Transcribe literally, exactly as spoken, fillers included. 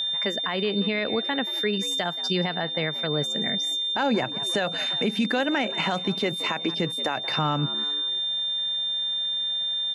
because I didn't hear it. What kind of free stuff do you have out there for listeners? Oh, yeah. So if you go to my healthy kids happy kids dot com